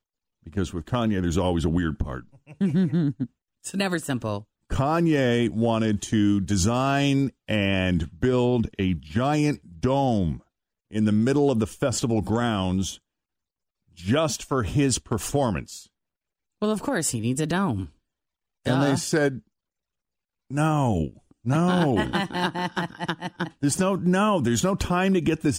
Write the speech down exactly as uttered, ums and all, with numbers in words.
Because with Kanye, there's always a weird part. It's never simple. Kanye wanted to design and build a giant dome in the middle of the festival grounds just for his performance. Well, of course, he needs a dome. Duh. And they said, no, no. there's no, no, there's no time to get this